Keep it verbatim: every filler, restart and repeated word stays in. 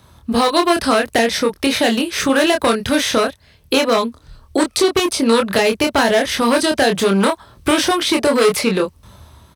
ভগবথর তার শক্তিশালী সুরেলা কণ্ঠস্বর এবং উচ্চ পিচ নোট গাইতে পারার সহজতার জন্য প্রশংসিত হয়েছিল।